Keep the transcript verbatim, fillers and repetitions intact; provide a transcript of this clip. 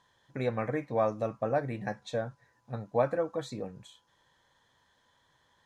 Complir amb el ritual del pelegrinatge en quatre ocasions.